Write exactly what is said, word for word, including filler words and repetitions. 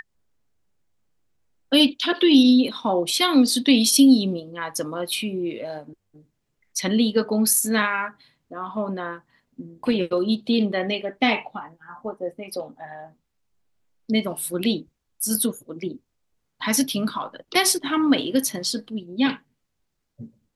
诶，他对于好像是对于新移民啊，怎么去呃成立一个公司啊，然后呢，嗯，会有一定的那个贷款啊，或者那种呃那种福利，资助福利，还是挺好的。但是它每一个城市不一样，